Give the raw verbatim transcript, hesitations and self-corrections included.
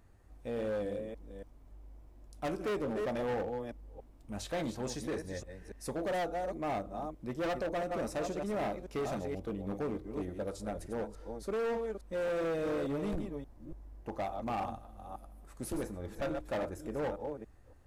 えー、ある程度のお金を、まあ、歯科医に投資してですね、そこから、まあ、出来上がったお金っていうのは最終的には経営者の元に残るっていう形なんですけど、それを、えー、よにんとか、まあ、複数ですのでふたりからですけど、